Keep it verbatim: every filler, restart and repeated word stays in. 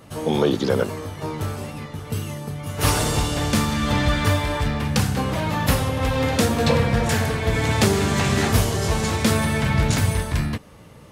Onunla ilgilenelim.